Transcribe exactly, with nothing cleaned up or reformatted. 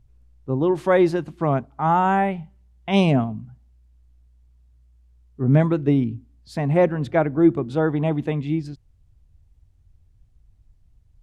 The little phrase at the front, I am. Remember, the Sanhedrin's got a group observing everything Jesus